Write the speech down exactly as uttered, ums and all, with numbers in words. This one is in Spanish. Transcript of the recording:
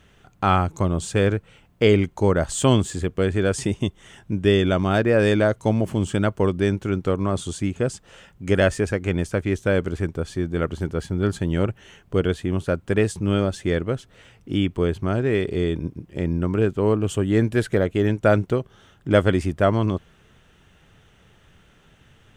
a conocer el corazón, si se puede decir así, de la madre Adela, cómo funciona por dentro en torno a sus hijas, gracias a que en esta fiesta de presentación de la presentación del Señor, pues recibimos a tres nuevas siervas. Y pues madre, en, en nombre de todos los oyentes que la quieren tanto, la felicitamos.